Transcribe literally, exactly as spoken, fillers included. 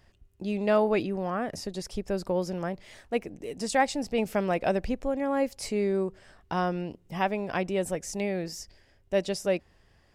you know what you want, so just keep those goals in mind. Like distractions being from like other people in your life to um, having ideas like snooze that just like